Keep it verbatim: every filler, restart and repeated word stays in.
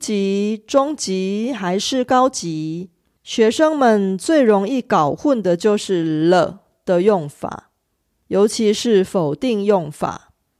级、中级还是高级？学生们最容易搞混的就是了的用法，尤其是否定用法。